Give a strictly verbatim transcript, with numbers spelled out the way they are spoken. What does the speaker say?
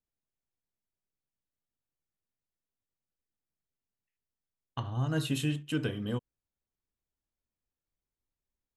啊，那其实就等于没有。